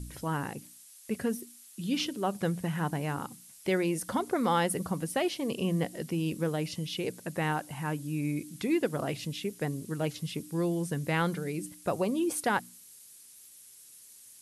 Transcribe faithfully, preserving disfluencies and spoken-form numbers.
flag, because you should love them for how they are. There is compromise and conversation in the relationship about how you do the relationship and relationship rules and boundaries. But when you start